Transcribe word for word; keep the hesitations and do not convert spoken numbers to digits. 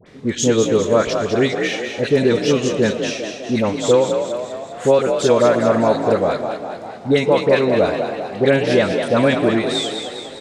E o senhor doutor Vasco Rodrigues atendeu os seus utentes, e não só, fora do seu horário normal de trabalho, e em qualquer lugar, granjeando também por isso